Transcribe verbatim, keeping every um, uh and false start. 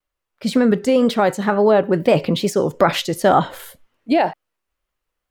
Because you remember Dean tried to have a word with Vic and she sort of brushed it off. Yeah.